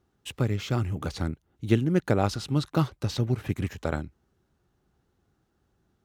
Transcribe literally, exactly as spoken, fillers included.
بہٕ چھس پریشان ہیُو گژھان ییٚلہ نہٕ مےٚ کلاسس منٛز کانٛہہ تصور فکرِ چھ تران۔